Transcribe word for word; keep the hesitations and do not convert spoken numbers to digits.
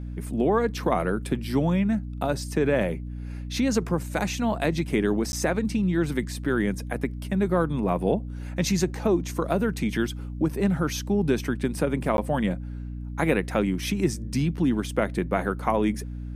Laura Trotter to join us today. She is a professional educator with seventeen years of experience at the kindergarten level, and she's a coach for other teachers within her school district in Southern California. I got to tell you, she is deeply respected by her colleagues